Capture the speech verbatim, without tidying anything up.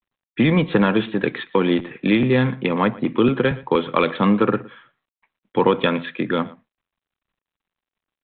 Filmistsenaristideks olid Lilian ja Mati Põldre koos Aleksandr Borodjanskiga.